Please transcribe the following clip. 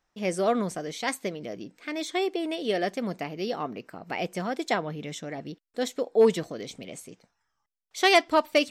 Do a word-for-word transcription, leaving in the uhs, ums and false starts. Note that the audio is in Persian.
هزار و نهصد و شصت میلادی تنش‌های بین ایالات متحده آمریکا و اتحاد جماهیر شوروی داشت به اوج خودش می‌رسید. شاید پاپ فکر